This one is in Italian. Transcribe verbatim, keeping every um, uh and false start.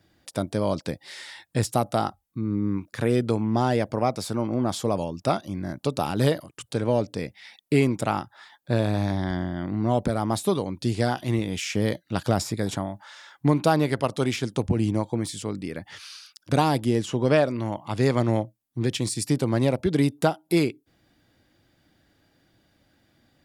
tante volte, è stata mh, credo mai approvata se non una sola volta in totale. Tutte le volte entra eh, un'opera mastodontica e ne esce la classica, diciamo, montagna che partorisce il topolino, come si suol dire. Draghi e il suo governo avevano invece insistito in maniera più dritta e